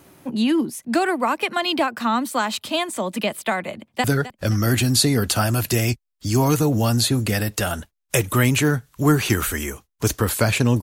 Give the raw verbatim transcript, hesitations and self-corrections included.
use. Go to rocketmoney.com slash cancel to get started. That's, Whether emergency or time of day, you're the ones who get it done. At Grainger, we're here for you with professional